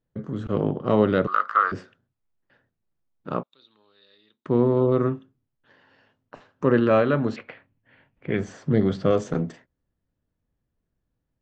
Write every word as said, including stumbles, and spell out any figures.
Me puso a volar la cabeza. Ah, pues me voy a ir por, por el lado de la música, que es, me gusta bastante.